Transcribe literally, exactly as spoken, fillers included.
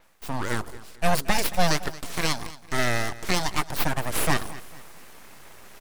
forever. It was basically like a pilot, uh, pilot episode of a show.